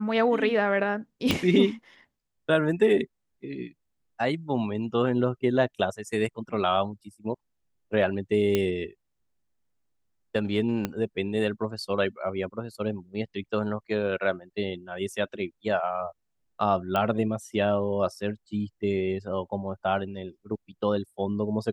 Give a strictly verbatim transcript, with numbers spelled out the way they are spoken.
muy aburrida, ¿verdad? Y Sí, realmente eh, hay momentos en los que la clase se descontrolaba muchísimo. Realmente también depende del profesor. Hay- había profesores muy estrictos en los que realmente nadie se atrevía a, a hablar demasiado, a hacer chistes o como estar en el grupito del fondo, como se